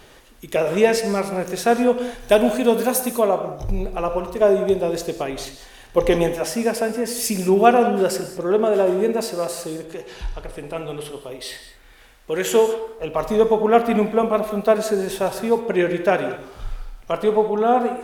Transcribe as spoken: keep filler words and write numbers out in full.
Y cada día es más necesario dar un giro drástico a la, a la política de vivienda de este país. Porque mientras siga Sánchez, sin lugar a dudas, el problema de la vivienda se va a seguir acrecentando en nuestro país. Por eso, el Partido Popular tiene un plan para afrontar ese desafío prioritario. El Partido Popular